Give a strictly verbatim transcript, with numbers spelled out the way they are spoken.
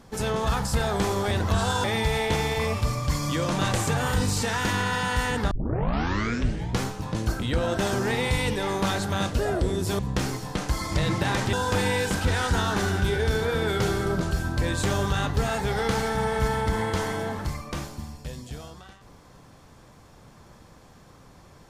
You're my sunshine. You're the rain to wash my blues, and I can always count on you, 'cause you're my brother, and you're my